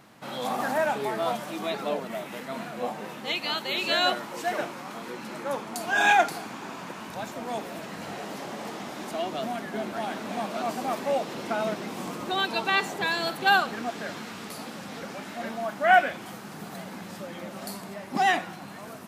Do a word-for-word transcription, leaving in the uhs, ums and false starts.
He went lower though. They're going lower. There you go. There you go. Send him. Go. Clear. Watch the rope. It's all about. Come on, you're doing fine. Come on, come on, come on. Pull, Tyler. Come on, go fast, Tyler. Let's go. Get him up there. one twenty-one. Grab it. Plant.